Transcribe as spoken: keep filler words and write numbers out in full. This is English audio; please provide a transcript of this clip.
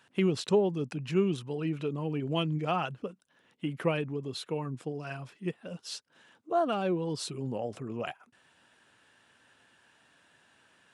He was told that the Jews believed in only one God, but he cried with a scornful laugh, "Yes, but I will soon alter that."